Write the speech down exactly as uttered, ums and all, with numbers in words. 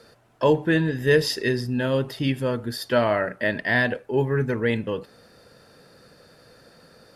Open This Is No Tiva Gustar and add Over the Rainbow.